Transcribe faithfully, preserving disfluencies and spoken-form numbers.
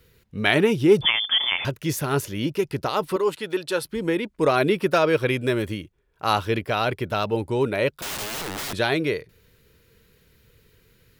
میں نے یہ راحت کی سانس لی کہ کتاب فروش کی دلچسپی میری پرانی کتابیں خریدنے میں تھی۔ آخر کار کتابوں کو نئے جائیں گے۔